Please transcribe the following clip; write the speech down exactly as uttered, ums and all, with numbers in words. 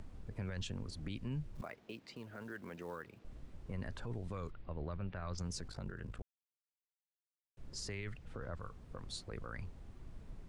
The convention was beaten by eighteen hundred majority in a total vote of eleven thousand six hundred twenty. Saved forever from slavery.